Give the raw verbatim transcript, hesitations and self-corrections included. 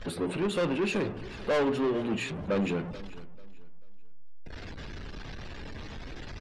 oturuyor, sadece şey, daha ucuz olduğu için bence.